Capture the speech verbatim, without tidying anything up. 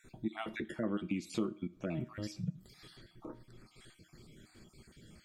you have to cover these certain things.